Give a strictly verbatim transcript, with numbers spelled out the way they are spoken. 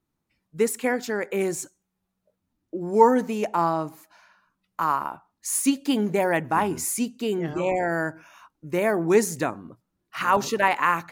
this character is worthy of uh, seeking their advice, mm-hmm. seeking yeah. their their wisdom. How should I act